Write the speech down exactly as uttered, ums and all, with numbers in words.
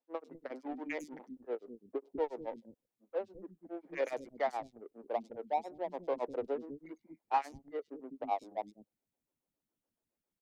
Noi talune, sono ben diffuse e radicate in Gran Bretagna, ma sono presenti anche in Italia.